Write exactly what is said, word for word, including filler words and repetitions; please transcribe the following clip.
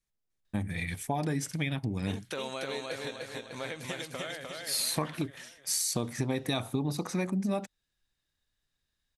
É, velho, é foda isso também na rua, né? Então, mas, mas, mas, mas é melhor. Só que, só que você vai ter a fama, só que você vai continuar